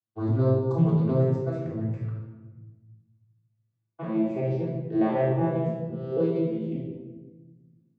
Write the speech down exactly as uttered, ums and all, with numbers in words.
como tú lo ves, básicamente. A ver, Sergio, la verdad es muy difícil.